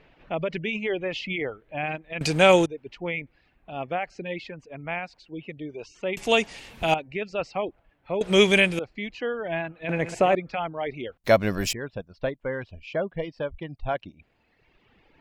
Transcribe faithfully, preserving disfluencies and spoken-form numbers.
uh, but to be here this year and, and to know that between uh, vaccinations and masks, we can do this safely, uh, gives us hope. Hope moving into the future and, and an exciting time right here. Governor Beshear said the state fair is a showcase of Kentucky.